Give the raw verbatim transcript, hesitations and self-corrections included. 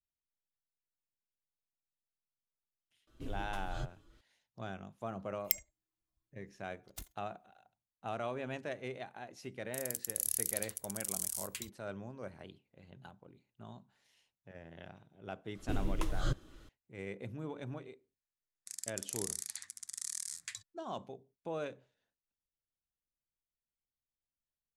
Claro. Bueno, bueno, pero exacto. A- Ahora, obviamente, eh, ah, si querés, si, si querés comer la mejor pizza del mundo, es ahí, es en Nápoles, ¿no? Eh, la pizza napolitana. Eh, es muy, bu- es muy, el sur. No, pu- puede,